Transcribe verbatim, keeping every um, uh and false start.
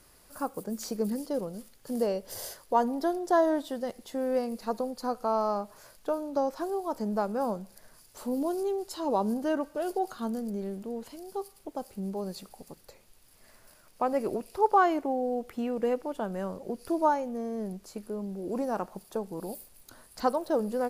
하거든, 지금 현재로는. 근데 완전 자율주행 자동차가 좀 더 상용화된다면 부모님 차 맘대로 끌고 가는 일도 생각보다 빈번해질 것 같아. 만약에 오토바이로 비유를 해보자면, 오토바이는 지금 뭐 우리나라 법적으로 자동차 운전할